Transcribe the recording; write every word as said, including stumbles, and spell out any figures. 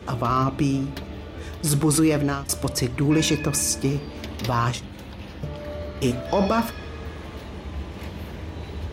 a vábí, zbuzuje v nás pocit důležitosti, vážnosti i obav